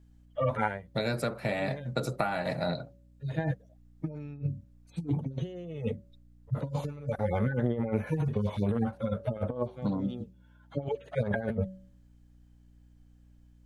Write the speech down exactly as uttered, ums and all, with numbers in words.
เออตายมันก็จะแพ้ก็จะตายอ่าแค่มันคือคนที่ตัวละครมันหลากหลายมากมีมันห้าสิบตัวละครด้วยนะเออตัวละครมีอาวุธต่างกัน